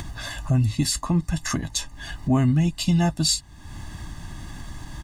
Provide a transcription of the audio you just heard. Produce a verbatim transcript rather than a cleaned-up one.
and his compatriot were making up a